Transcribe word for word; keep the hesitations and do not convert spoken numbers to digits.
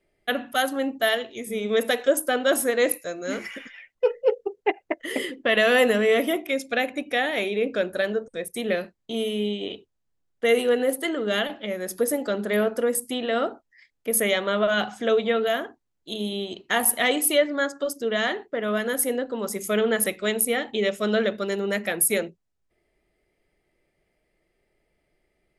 dar paz mental y sí, me está costando hacer esto, ¿no? Pero bueno, me imagino que es práctica e ir encontrando tu estilo. Y te digo, en este lugar, eh, después encontré otro estilo que se llamaba Flow Yoga y as- ahí sí es más postural, pero van haciendo como si fuera una secuencia y de fondo le ponen una canción.